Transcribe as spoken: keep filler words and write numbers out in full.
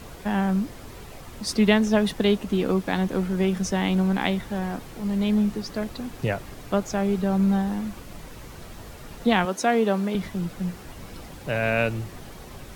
Ehm, studenten zou spreken die ook aan het overwegen zijn om een eigen onderneming te starten. Ja. Wat zou je dan, uh, ja, wat zou je dan meegeven? Uh,